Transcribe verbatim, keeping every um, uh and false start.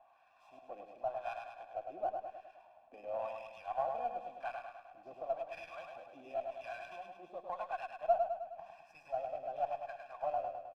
sí, por encima de las expectativas, pero llegamos a vernos sin cara. Yo solamente digo eso, y ya incluso con la cara.